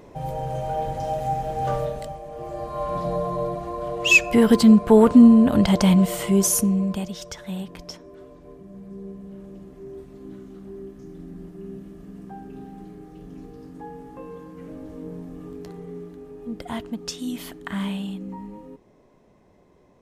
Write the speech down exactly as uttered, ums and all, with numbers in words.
Spüre den Boden unter deinen Füßen, der dich trägt. Und atme tief ein